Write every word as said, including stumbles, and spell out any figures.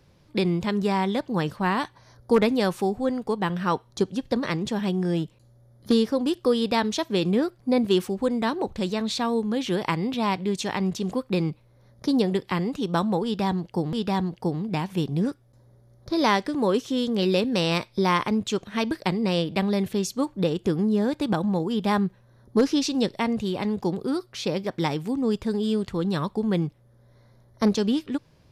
Định tham gia lớp ngoại khóa, cô đã nhờ phụ huynh của bạn học chụp giúp tấm ảnh cho hai người. Vì không biết cô Idam sắp về nước nên vị phụ huynh đó một thời gian sau mới rửa ảnh ra đưa cho anh Chim Quốc Định. Khi nhận được ảnh thì bảo mẫu Idam cũng Idam cũng đã về nước. Thế là cứ mỗi khi ngày lễ mẹ là anh chụp hai bức ảnh này đăng lên Facebook để tưởng nhớ tới bảo mẫu Idam. Mỗi khi sinh nhật anh thì anh cũng ước sẽ gặp lại vú nuôi thân yêu thuở nhỏ của mình. Anh cho biết lúc